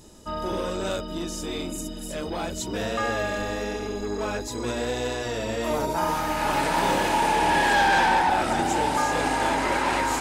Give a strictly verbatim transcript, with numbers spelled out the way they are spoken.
Pull up your seats and watch me, watch me. Voila.